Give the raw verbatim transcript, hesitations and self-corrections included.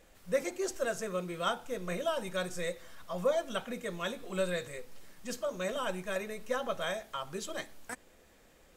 देखिए किस तरह से वन विभाग के महिला अधिकारी से अवैध लकड़ी के मालिक उलझ रहे थे, जिस पर महिला अधिकारी ने क्या बताया आप भी सुने।